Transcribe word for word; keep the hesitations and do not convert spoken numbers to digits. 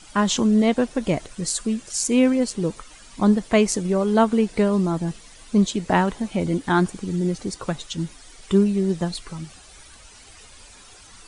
I shall never forget the sweet, serious look on the face of your lovely girl mother when she bowed her head in answer to the minister's question, "Do you thus promise?"